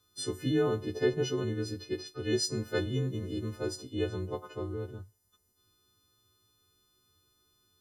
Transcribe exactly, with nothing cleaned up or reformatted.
Sophia und die Technische Universität Dresden verliehen ihm ebenfalls die Ehrendoktorwürde.